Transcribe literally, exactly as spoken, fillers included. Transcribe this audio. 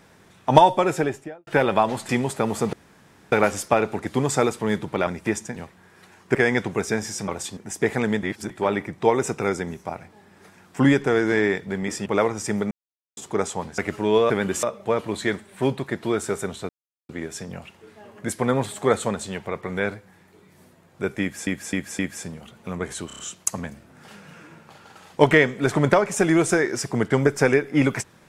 Amado Padre Celestial, te alabamos, te damos tantas gracias, Padre, porque tú nos hablas por medio de tu palabra. Manifieste, Señor. Te queden en tu presencia, Señor. Despeja el ambiente espiritual y que tú hables a través de mí, Padre. Fluye a través de, de mí, Señor. Palabras se siembren en nuestros corazones, para que pueda producir fruto que tú deseas en nuestras vidas, Señor. Disponemos nuestros corazones, Señor, para aprender de ti, sí, sí, sí, Señor. En el nombre de Jesús. Amén. Ok, les comentaba que este libro se, se convirtió en bestseller y lo que